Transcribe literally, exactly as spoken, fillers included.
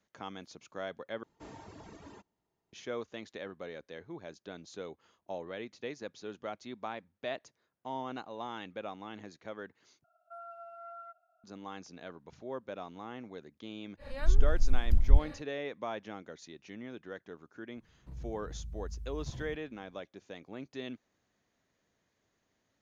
comment, subscribe, wherever show. Thanks to everybody out there who has done so already. Today's episode is brought to you by BetOnline. BetOnline has covered and lines than ever before. BetOnline, where the game starts. And I am joined today by John Garcia Junior, the Director of Recruiting for Sports Illustrated. And I'd like to thank LinkedIn